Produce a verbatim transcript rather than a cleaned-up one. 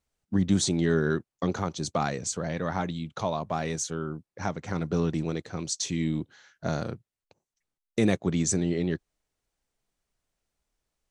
reducing your unconscious bias, right? Or how do you call out bias or have accountability when it comes to uh, inequities in your, in your